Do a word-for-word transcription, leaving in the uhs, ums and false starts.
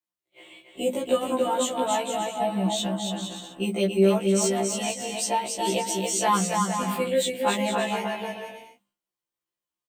Είτε το όνομά σου το Άγιο Φόμωσα, είτε επιόρτησα ή έκρυψα ή εψηφισάμενα, ο φίλος σου παρέβαλε.